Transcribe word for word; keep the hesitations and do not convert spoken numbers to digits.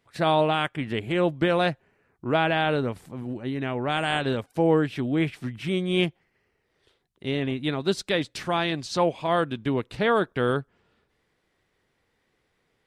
looks all like he's a hillbilly right out of the, you know, right out of the forest of West Virginia. And, he, you know, this guy's trying so hard to do a character.